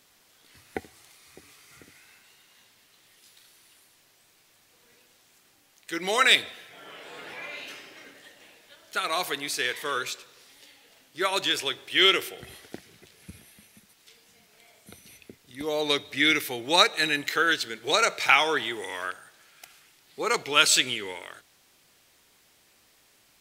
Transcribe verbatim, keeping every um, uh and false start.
Good morning. It's not often you say it first. You all just look beautiful. You all look beautiful. What an encouragement. What a power you are. What a blessing you are.